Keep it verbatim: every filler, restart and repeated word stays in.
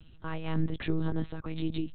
I am the true Hanasakwe Gigi.